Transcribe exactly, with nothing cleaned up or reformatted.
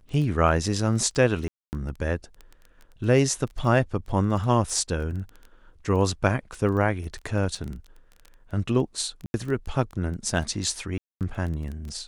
He rises unsteadily on the bed, lays the pipe upon the hearthstone, draws back the ragged curtain, and looks with repugnance at his three companions.